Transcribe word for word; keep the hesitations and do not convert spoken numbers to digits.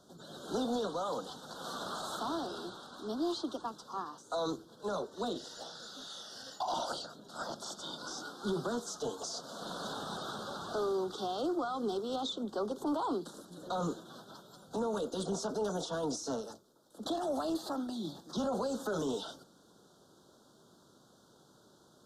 Leave me alone. Sorry. Maybe I should get back to class. Um, no, wait. Oh, your breath stinks. Your breath stinks. Okay, well, maybe I should go get some gum. Um, no, wait, there's been something I've been trying to say. Get away from me. Get away from me.